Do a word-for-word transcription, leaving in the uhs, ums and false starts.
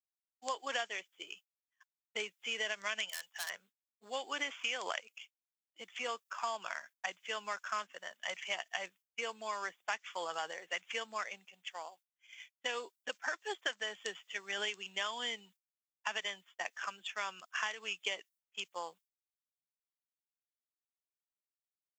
what would others see? They'd see that I'm running on time. What would it feel like? It'd feel calmer. I'd feel more confident. I'd, ha- I'd feel more respectful of others. I'd feel more in control. So the purpose of this is to really, we know in evidence that comes from how do we get people